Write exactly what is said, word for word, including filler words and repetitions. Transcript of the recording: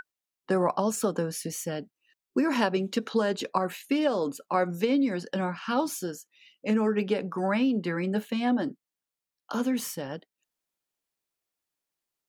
There were also those who said, we are having to pledge our fields, our vineyards, and our houses in order to get grain during the famine. Others said,